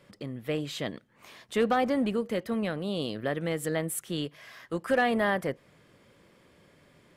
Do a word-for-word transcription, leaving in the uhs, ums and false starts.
invasion. 조 바이든 미국 대통령이 블라디미르 젤렌스키 우크라이나 대